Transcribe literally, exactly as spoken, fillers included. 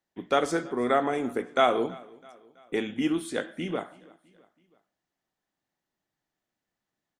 ejecutarse el programa infectado, el virus se activa.